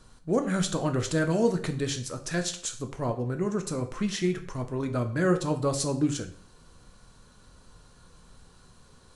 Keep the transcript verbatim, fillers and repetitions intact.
One has to understand all the conditions attached to the problem in order to appreciate properly the merit of the solution.